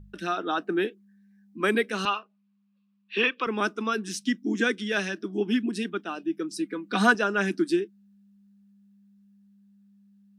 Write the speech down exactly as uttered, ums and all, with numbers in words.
था रात में, मैंने कहा हे परमात्मा, जिसकी पूजा किया है तो वो भी मुझे बता दे, कम से कम कहाँ जाना है तुझे।